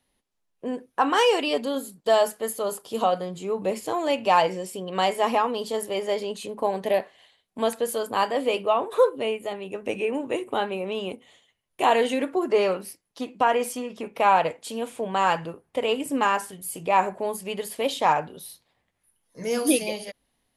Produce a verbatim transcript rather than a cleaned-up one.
Hum, A maioria dos, das pessoas que rodam de Uber são legais, assim, mas ah, realmente às vezes a gente encontra umas pessoas nada a ver. Igual uma vez, amiga, eu peguei um Uber com uma amiga minha. Cara, eu juro por Deus que parecia que o cara tinha fumado três maços de cigarro com os vidros fechados. Meu Amiga, senhor.